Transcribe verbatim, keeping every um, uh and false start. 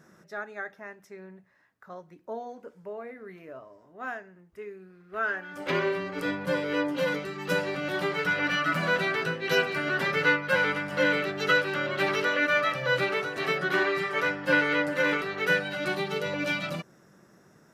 Johnny Arcand tune called The Old Boy Reel. One, two, one, two.